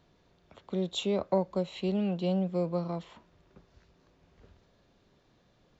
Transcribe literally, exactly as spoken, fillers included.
включи окко фильм день выборов